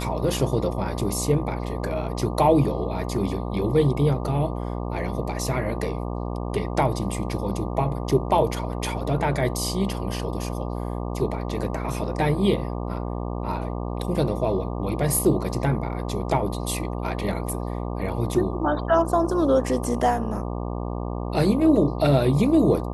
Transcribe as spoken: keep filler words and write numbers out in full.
烤的时候的话，就先把这个就高油啊，就油油温一定要高啊，然后把虾仁给给倒进去之后，就爆就爆炒，炒到大概七成熟的时候，就把这个打好的蛋液啊啊，通常的话我我一般四五个鸡蛋吧就倒进去啊，这样子，然后就需要放这么多只鸡蛋吗？啊，因为我呃，因为我